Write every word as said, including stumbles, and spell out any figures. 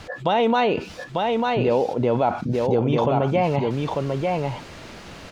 ไม่ไม่ไม่ไม่เดี๋ยวเดี๋ยวแบบเดี๋ยวเดี๋ยวมีคนมาแย่งไงเดี๋ยวมีคนมาแย่งไง